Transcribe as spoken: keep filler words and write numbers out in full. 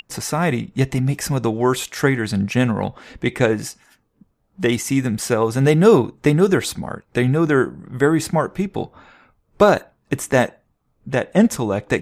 society, yet they make some of the worst traders in general because they see themselves and they know, they know they're smart. They know they're very smart people, but it's that, that intellect that